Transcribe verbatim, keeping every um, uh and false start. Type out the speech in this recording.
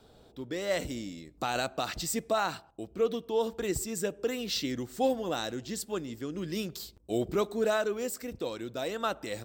br. Para participar, o produtor precisa preencher o formulário disponível no link ou procurar o escritório da Emater